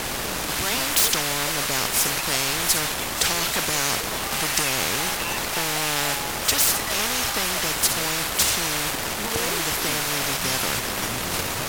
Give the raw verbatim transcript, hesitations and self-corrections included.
brainstorm about some things or talk about the day or just anything that's going to bring the family together.